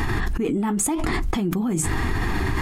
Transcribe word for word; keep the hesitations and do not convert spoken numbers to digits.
huyện Nam Sách, thành phố Hải Dương.